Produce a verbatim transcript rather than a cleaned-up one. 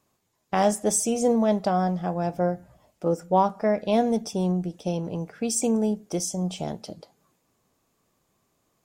As the season went on, however, both Walker and the team became increasingly disenchanted.